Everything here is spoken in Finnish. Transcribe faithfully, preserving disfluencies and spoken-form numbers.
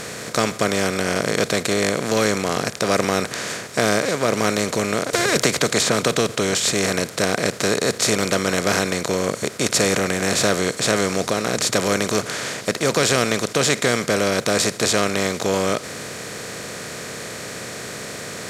kampanjan jotenkin voimaa, että varmaan, varmaan niin kuin TikTokissa on totuttu just siihen, että, että, että siinä on tämmöinen vähän niin kuin itseironinen sävy, sävy mukana, että sitä voi niin kuin, että joko se on niin kuin tosi kömpelöä tai sitten se on niin kuin